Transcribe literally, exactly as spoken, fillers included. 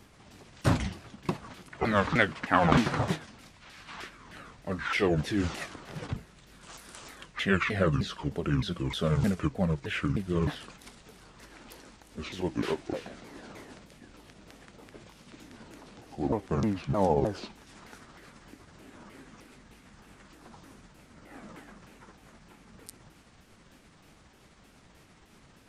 I'm gonna connect the counter. I'll chill too. She actually had this couple days ago, so I'm gonna pick one up the shirt he goes. This is what they look like. Cool up there. No.